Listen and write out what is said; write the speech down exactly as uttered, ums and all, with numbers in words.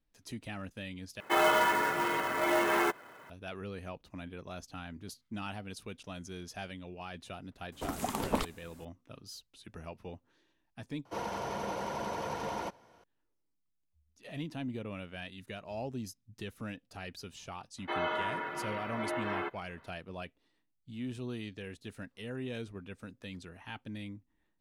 the two camera thing is uh, that really helped when I did it last time. Just not having to switch lenses, having a wide shot and a tight shot readily available. That was super helpful. I think anytime you go to an event, you've got all these different types of shots you can get. So I don't just mean like wide or tight, but like usually there's different areas where different things are happening.